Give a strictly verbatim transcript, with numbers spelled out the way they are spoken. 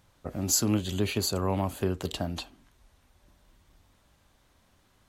And soon a delicious aroma filled the tent.